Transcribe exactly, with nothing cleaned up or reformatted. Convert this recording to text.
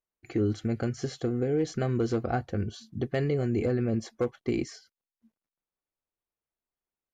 Molecules may consist of various numbers of atoms, depending on the element's properties.